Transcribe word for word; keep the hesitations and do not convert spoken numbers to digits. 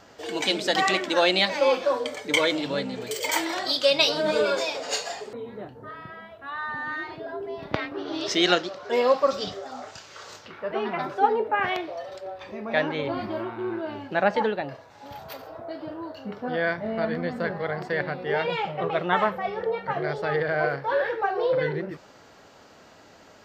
Mungkin bisa diklik di bawah ini ya. Di bawah ini, di bawah ini. I G-nya ibu. Si lagi. Eh, pergi. Kandi. Narasi dulu kan. Ya, hari ini saya kurang sehat ya. Oh, karena apa? Karena saya kredit.